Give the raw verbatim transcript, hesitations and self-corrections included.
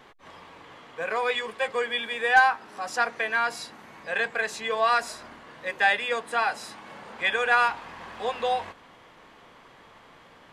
Berrogei urteko ibilbidea jasarpenaz, errepresioaz eta heriotzaz, gerora ondo